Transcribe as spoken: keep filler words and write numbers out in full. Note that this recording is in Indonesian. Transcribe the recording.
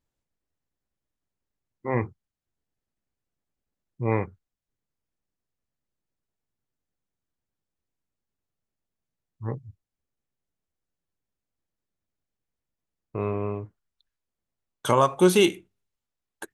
Hmm, hmm, hmm, hmm. Kalau aku sih